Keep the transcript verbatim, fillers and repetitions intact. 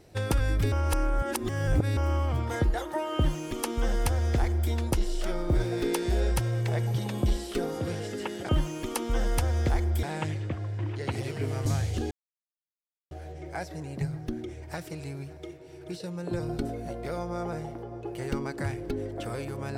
Ask me need up, I feel the way. Wish I'm my love, you're my mind, get you're my kind, joy you're my life.